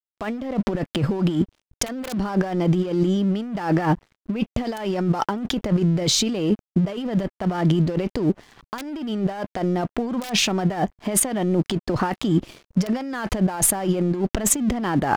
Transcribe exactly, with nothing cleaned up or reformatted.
ಪಂಢರಪುರಕ್ಕೆ ಹೋಗಿ ಚಂದ್ರಭಾಗಾ ನದಿಯಲ್ಲಿ ಮಿಂದಾಗ ವಿಠ್ಠಲ ಎಂಬ ಅಂಕಿತವಿದ್ದ ಶಿಲೆ ದೈವದತ್ತವಾಗಿ ದೊರೆತು ಅಂದಿನಿಂದ ತನ್ನ ಪೂರ್ವಾಶ್ರಮದ ಹೆಸರನ್ನು ಕಿತ್ತುಹಾಕಿ ಜಗನ್ನಾಥದಾಸ ಎಂದು ಪ್ರಸಿದ್ಧನಾದ.